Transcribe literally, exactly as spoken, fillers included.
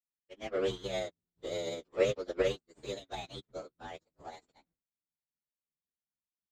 Whenever we uh, uh, were able to raise the ceiling by an eight vote margin the last time.